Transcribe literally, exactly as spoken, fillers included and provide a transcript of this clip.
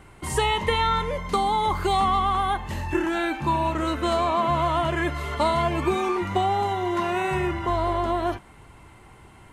Se te antoja recordar algún